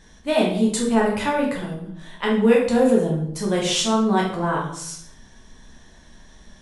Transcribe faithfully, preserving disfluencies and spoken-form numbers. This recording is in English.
Then he took out a currycomb and worked over them till they shone like glass.